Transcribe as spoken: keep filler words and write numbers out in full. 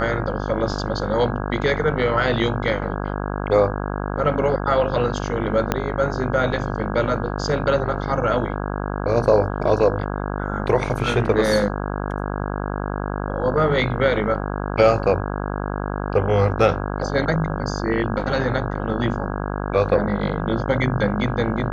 معين انت بتخلص مثلا، هو بي- كده كده بيبقى معايا اليوم كامل. اه. فانا بروح احاول اخلص الشغل بدري، بنزل بقى الف في البلد، بس هي البلد هناك حر قوي. اه طبعا، اه طبعا. تروحها في الشتاء مثلا بس. هو بقى اجباري بقى. اه طبعا. طب والغردقة؟ بس هناك بس البلد هناك نظيفة، لا طبعا. يعني نظيفة جدا جدا جدا.